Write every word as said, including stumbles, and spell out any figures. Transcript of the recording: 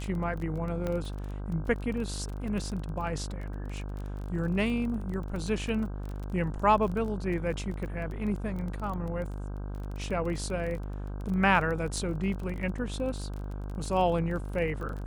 you might be one of those ubiquitous innocent bystanders. Your name, your position, the improbability that you could have anything in common with, shall we say, the matter that so deeply interests us, was all in your favor.